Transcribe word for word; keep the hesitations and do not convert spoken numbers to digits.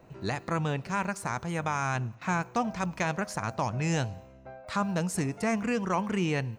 และประเมินค่ารักษาพยาบาลหากต้องทำการรักษาต่อเนื่องทำหนังสือแจ้งเรื่องร้องเรียน